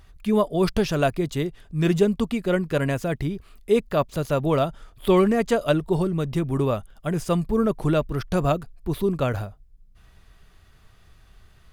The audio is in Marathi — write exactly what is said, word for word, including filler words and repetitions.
किंवा ओष्ठशलाकेचे निर्जंतुकीकरण करण्यासाठी एक कापसाचा बोळा चोळण्याच्या अल्कोहोलमध्ये बुडवा आणि संपूर्ण खुला पृष्ठभाग पुसून काढा.